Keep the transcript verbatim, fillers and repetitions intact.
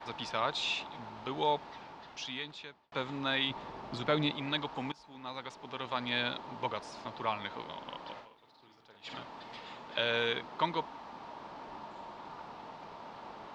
zapisać, było przyjęcie pewnej zupełnie innego pomysłu na zagospodarowanie bogactw naturalnych, od których zaczęliśmy. Kongo